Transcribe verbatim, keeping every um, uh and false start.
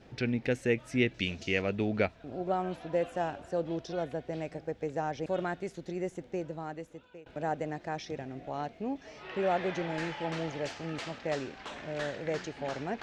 učenika sekcije Pinkijeva duga. Uglavnom su deca se odlučila za te nekakve pejzaže. Formati su trideset pet dvadeset pet, rade na kaširanom platnu, prilagođeno je njihovom uzrastu, nismo hteli veći format.